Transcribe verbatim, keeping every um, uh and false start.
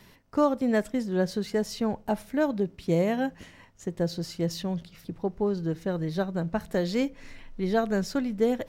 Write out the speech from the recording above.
coordinatrice de l'association À Fleur de Pierre, cette association qui, qui propose de faire des jardins partagés, les jardins solidaires